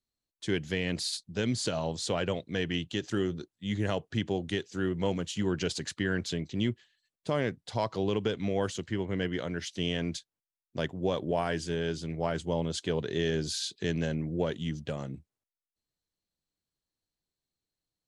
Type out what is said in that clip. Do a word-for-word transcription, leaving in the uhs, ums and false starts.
to advance themselves. So I don't maybe get through, the, you can help people get through moments you were just experiencing. Can you talk, talk a little bit more so people can maybe understand like what WISE is and WISE Wellness Guild is, and then what you've done?